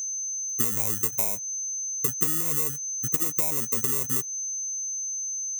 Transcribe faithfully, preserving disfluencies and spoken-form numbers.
अपने भाई के साथ। फिर तुमने अगर तुम्हें क्या लगता है तुम्हें अपने